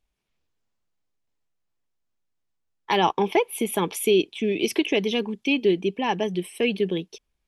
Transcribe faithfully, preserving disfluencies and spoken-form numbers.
Alors, en fait, c'est simple. C'est, tu, est-ce que tu as déjà goûté de- des plats à base de feuilles de briques?